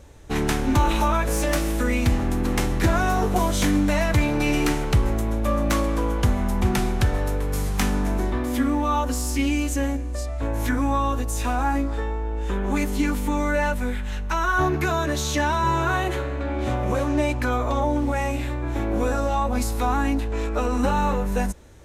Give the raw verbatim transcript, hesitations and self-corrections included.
My heart's set free. Girl, won't you marry me? Through all the seasons, through all the time, with you forever, I'm gonna shine. We'll make our own way, we'll always find a love that's